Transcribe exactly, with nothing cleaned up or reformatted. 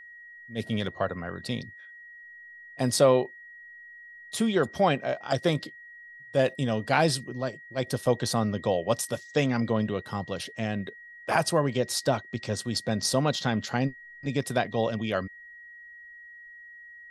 making it a part of my routine. And so to your point, I, I think that, you know, guys would like, like to focus on the goal. What's the thing I'm going to accomplish? And that's where we get stuck, because we spend so much time trying to get to that goal, and we are